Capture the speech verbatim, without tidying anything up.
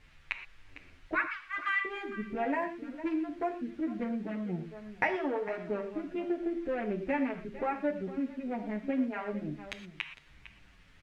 Kwame Nkrumah nye dukplɔla si si nukpɔ susu de ŋgɔ me eye wòwɔ dɔ kukutukutɔe le Ghana dukɔa ƒe ɖokuiɖiwɔwɔ ƒe nyawo me.